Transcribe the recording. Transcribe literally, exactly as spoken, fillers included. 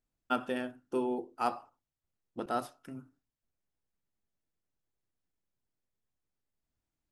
आते हैं तो आप बता सकते हैं।